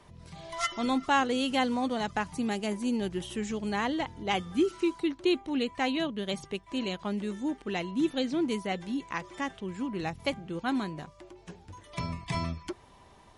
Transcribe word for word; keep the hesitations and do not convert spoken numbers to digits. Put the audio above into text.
On en parle également dans la partie magazine de ce journal, la difficulté pour les tailleurs de respecter les rendez-vous pour la livraison des habits à quatre jours de la fête de Ramadan.